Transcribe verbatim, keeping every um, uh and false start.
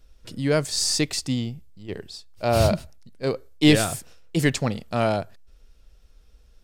You have sixty years. Uh, if yeah. if you're twenty. Uh,